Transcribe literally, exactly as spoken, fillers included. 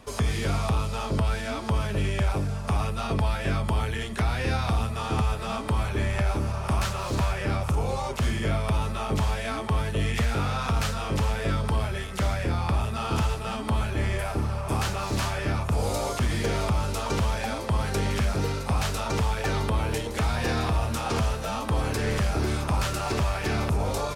Она моя мания, она моя маленькая аномалия. Она моя фобия, она моя мания, она моя маленькая аномалия. Она моя фобия, она моя мания, она моя маленькая аномалия. Она моя фобия.